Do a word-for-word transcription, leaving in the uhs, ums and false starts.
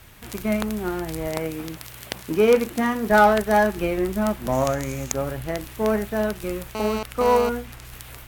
The going on a day. Gave it ten dollars, I'll give him no more. You go to headquarters, I'll give you four scores.